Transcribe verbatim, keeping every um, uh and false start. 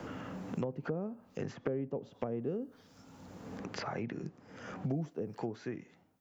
Nautica and Sperry Top Spider, Cider, Boost and Kose.